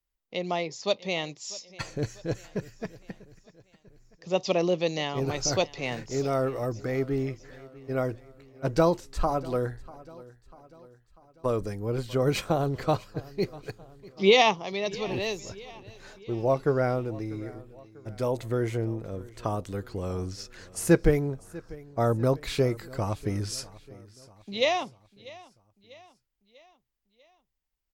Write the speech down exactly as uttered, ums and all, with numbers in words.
in my sweatpants. Because that's what I live in now, in my our, sweatpants. In our, our baby, in our adult toddler clothing. What does George Hahn call it? Yeah, I mean, that's what it is. We walk around in the adult version of toddler clothes, sipping our milkshake coffees. Yeah, yeah, yeah, yeah, yeah.